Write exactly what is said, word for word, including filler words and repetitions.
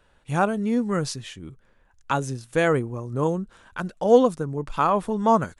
He had a numerous issue, as is very well known, and all of them were powerful monarchs